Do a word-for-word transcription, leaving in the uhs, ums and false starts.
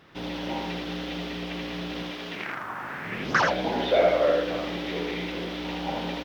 Sapphire.